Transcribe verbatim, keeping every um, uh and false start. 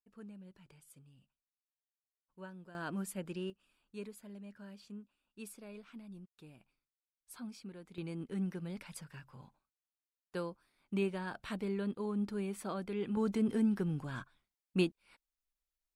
보냄을 받았으니 왕과 모사들이 예루살렘에 거하신 이스라엘 하나님께 성심으로 드리는 은금을 가져가고 또 네가 바벨론 온 도에서 얻을 모든 은금과 및